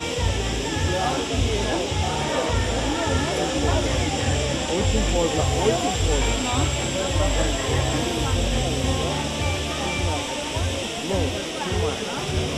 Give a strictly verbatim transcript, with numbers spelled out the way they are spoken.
Очень поздно, очень поздно. Ну, снимай.